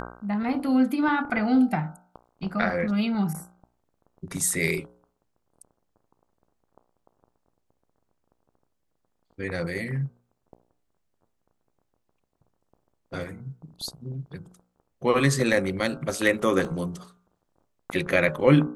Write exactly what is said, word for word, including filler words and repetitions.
Dame tu última pregunta y A ver, concluimos. dice, a ver, a ver, a ver, ¿cuál es el animal más lento del mundo? ¿El caracol,